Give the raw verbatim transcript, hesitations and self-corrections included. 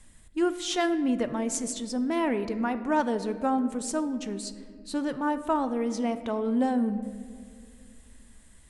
You have shown me that my sisters are married and my brothers are gone for soldiers, so that my father is left all alone.